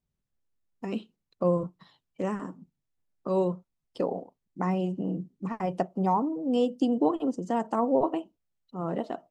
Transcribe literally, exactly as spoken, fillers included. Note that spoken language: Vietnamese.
Đấy. Ừ. Thế là ừ kiểu bài bài tập nhóm nghe teamwork nhưng mà thực ra là tao work ấy. Trời đất ạ.